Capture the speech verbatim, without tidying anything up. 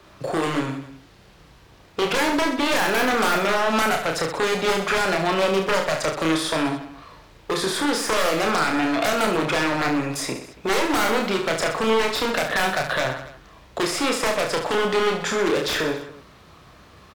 Konum. Edwanda bia na na maame o ma na patako edi adwa na hono ni bo patako no so no. Osusu se na maame no e na modwan ma no nti. We maame di patako no achi kakra kakra. Kosi se patako no de dru achire.